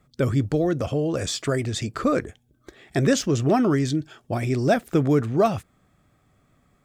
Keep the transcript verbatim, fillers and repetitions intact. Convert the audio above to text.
though he bored the hole as straight as he could, and this was one reason why he left the wood rough.